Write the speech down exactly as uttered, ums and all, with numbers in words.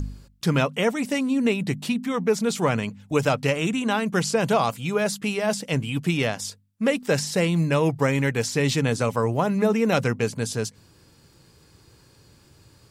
To mail everything you need to keep your business running with up to eighty-nine percent off U S P S and U P S. Make the same no-brainer decision as over one million other businesses.